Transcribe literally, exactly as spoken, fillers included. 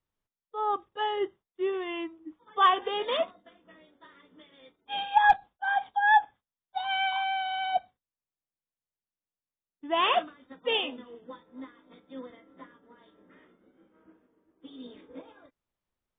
For both doing five minutes? Yes, SpongeBob! Let's think.